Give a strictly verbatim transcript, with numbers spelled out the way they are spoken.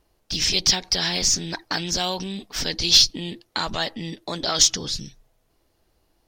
Die vier Takte heißen ansaugen, verdichten, arbeiten und ausstoßen.